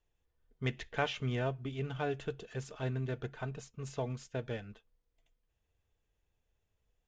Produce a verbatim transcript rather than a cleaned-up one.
Mit "Kashmir" beinhaltet es einen der bekanntesten Songs der Band.